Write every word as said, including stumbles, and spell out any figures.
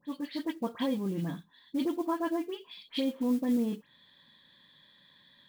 চোখের সাথে কথাই বলি না। যেটুকু ফাঁকা থাকি সেই ফোনটা নিয়ে